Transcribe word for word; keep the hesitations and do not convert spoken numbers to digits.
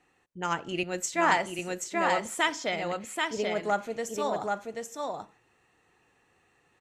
not eating with stress, not eating with stress, no obsession, no obsession, eating with love for the soul, eating with love for the soul.